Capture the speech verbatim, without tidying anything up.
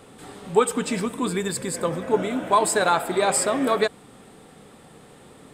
Vou discutir junto com os líderes que estão junto comigo qual será a filiação e, obviamente,